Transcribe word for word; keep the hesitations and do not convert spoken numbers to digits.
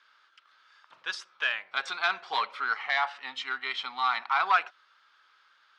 This thing. That's an end plug for your half-inch irrigation line. I like